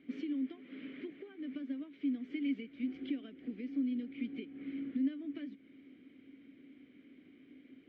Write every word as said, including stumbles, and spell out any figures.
Si longtemps, pourquoi ne pas avoir financé les études qui auraient prouvé son innocuité? Nous n'avons pas eu